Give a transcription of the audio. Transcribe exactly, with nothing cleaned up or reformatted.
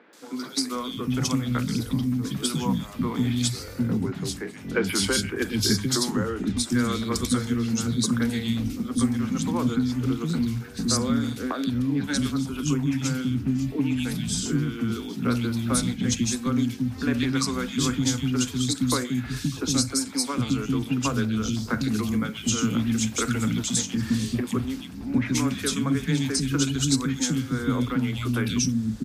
do, do czerwonej karty. Myślę, że było, było nieźle. As you said, it's, it's two very... Ja dwa zupełnie różne spotkania i zupełnie różne powody, które za tym stały. Ale nie zmienia to faktu, że powinniśmy uniknąć utraty trwałej części goli. Lepiej zachować się właśnie przede wszystkim w swoich szesnastu. Nie uważam, że to był przypadek, że taki drugi mecz trafił na przestrzeni kilku dni. Musimy od siebie wymagać więcej, przede wszystkim właśnie w obronie i tutaj.